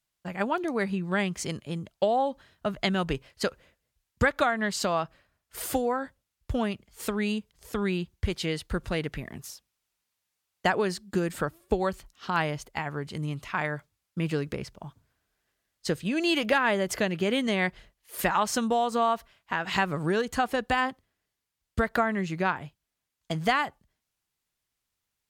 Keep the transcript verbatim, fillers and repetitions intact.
Like, I wonder where he ranks in, in all of M L B. So Brett Gardner saw four point three three pitches per plate appearance. That was good for fourth highest average in the entire Major League Baseball. So if you need a guy that's going to get in there, foul some balls off, have, have a really tough at bat, Brett Gardner's your guy. And that